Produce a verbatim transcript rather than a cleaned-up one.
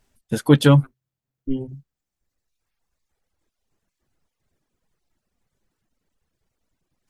Te escucho. Mm.